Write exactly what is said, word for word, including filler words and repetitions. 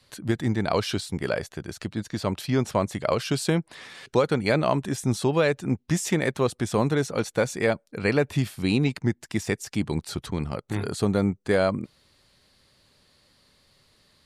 wird in den Ausschüssen geleistet. Es gibt insgesamt vierundzwanzig Ausschüsse. Sport und Ehrenamt ist insoweit ein bisschen etwas Besonderes, als dass er relativ wenig mit Gesetzgebung zu tun hat, mhm. sondern der